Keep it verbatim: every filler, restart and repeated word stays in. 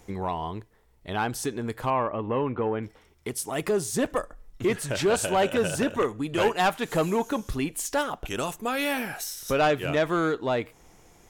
wrong, and I'm sitting in the car alone going, it's like a zipper. It's just like a zipper. We don't have to come to a complete stop. Get off my ass. But I've yeah. never, like,